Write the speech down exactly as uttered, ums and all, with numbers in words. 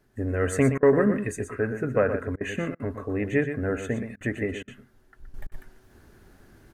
The nursing program is accredited by the Commission on Collegiate Nursing Education.